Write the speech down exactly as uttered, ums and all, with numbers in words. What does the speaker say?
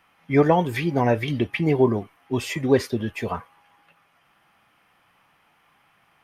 Yolande vit dans la ville de Pinerolo, au sud-ouest de Turin.